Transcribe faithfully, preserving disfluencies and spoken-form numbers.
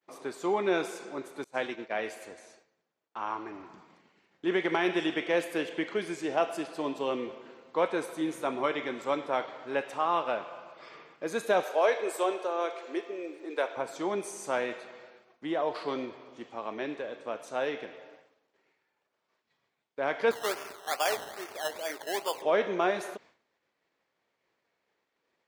des Sohnes und des Heiligen Geistes. Amen. Liebe Gemeinde, liebe Gäste, ich begrüße Sie herzlich zu unserem Gottesdienst am heutigen Sonntag Laetare. Es ist der Freudensonntag mitten in der Passionszeit, wie auch schon die Paramente etwa zeigen. Der Herr Christus erweist sich als ein großer Freudenmeister.